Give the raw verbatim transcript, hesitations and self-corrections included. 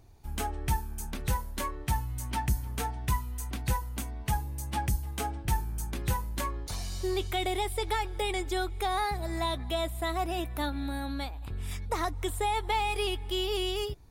निकड़ रस गाडन जो का लगे सारे काम में धाक से बेरी की